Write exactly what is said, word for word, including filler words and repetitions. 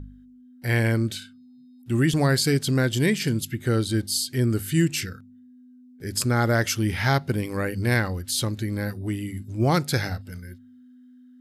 And the reason why I say it's imagination is because it's in the future. It's not actually happening right now. It's something that we want to happen. It,